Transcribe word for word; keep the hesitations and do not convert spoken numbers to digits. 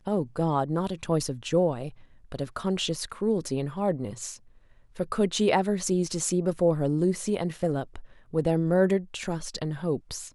Oh God, not a choice of joy, but of conscious cruelty and hardness. For could she ever cease to see before her Lucy and Philip, with their murdered trust and hopes,